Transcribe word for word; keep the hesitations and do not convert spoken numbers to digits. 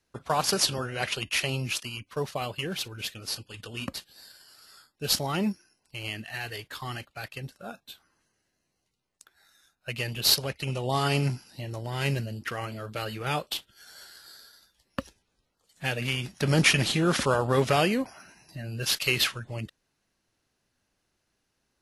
process in order to actually change the profile here. So we're just going to simply delete this line and add a conic back into that. Again, just selecting the line and the line and then drawing our value out. Add a dimension here for our row value. In this case, we're going to